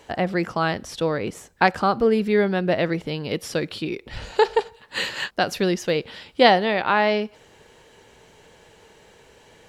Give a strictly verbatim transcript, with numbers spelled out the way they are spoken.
every client's stories. I can't believe you remember everything. It's so cute. That's really sweet. Yeah, no, I...